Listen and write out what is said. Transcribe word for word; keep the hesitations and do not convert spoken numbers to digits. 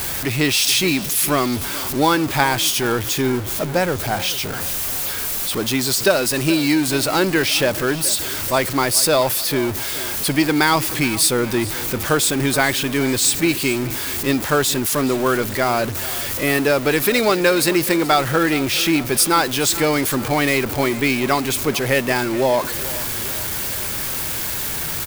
his sheep from one pasture to a better pasture. That's what Jesus does, and he uses under-shepherds like myself to, to be the mouthpiece, or the, the person who's actually doing the speaking in person from the Word of God. And uh, but if anyone knows anything about herding sheep, it's not just going from point A to point B. You don't just put your head down and walk.